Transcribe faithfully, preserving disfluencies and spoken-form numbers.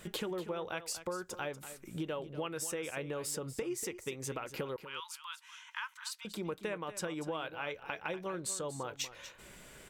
killer whale expert. I've, you know, want to say I know some basic things about killer whales, but after speaking with them, I'll tell you what, I, I, I learned so much.